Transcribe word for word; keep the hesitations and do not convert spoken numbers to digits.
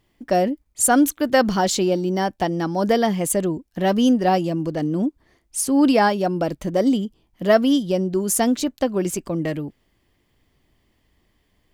ಶಂಕರ್ ಸಂಸ್ಕೃತ ಭಾಷೆಯಲ್ಲಿನ ತನ್ನ ಮೊದಲ ಹೆಸರು ರವೀಂದ್ರ ಎಂಬುದನ್ನು ಸೂರ್ಯ ಎಂಬರ್ಥದಲ್ಲಿ ರವಿ ಎಂದು ಸಂಕ್ಷಿಪ್ತಗೊಳಿಸಿಕೊಂಡರು.